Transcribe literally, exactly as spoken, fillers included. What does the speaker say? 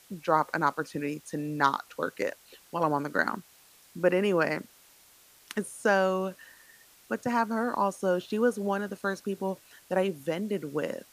drop an opportunity to not twerk it while I'm on the ground. But anyway, so, but to have her also, she was one of the first people that I vended with.